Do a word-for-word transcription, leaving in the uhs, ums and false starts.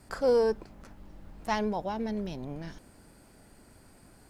คือแฟนบอกว่ามันเหม็นนะ